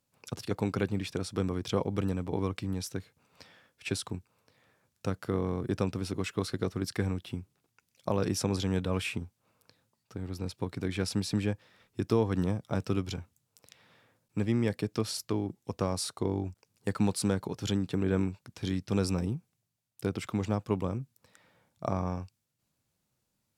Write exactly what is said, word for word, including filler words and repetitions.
a teďka konkrétně, když teda se budeme bavit třeba o Brně nebo o velkých městech v Česku, tak je tam to vysokoškolské katolické hnutí, ale i samozřejmě další, tak různé spolky, takže já si myslím, že je to hodně a je to dobře. Nevím, jak je to s tou otázkou, jak moc jsme jako otevření těm lidem, kteří to neznají. To je trošku možná problém. A